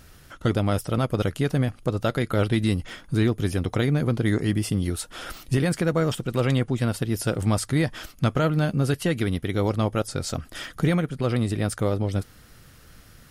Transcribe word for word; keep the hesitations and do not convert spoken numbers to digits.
когда моя страна под ракетами, под атакой каждый день, заявил президент Украины в интервью эй би си News. Зеленский добавил, что предложение Путина встретиться в Москве направлено на затягивание переговорного процесса. Кремль предложение Зеленского, возможно,